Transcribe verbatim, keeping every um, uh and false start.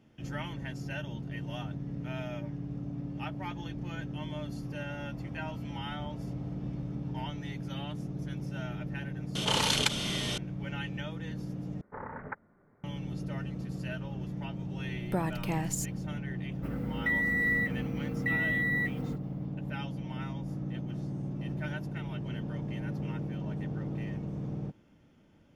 The drone has settled a lot. Uh, I probably put almost uh, two thousand miles on the exhaust since uh, I've had it installed. And when I noticed the drone was starting to settle, was probably broadcast six hundred, eight hundred miles. And then once I reached a thousand miles, it was, it, that's kind of like when it broke in. That's when I feel like it broke in.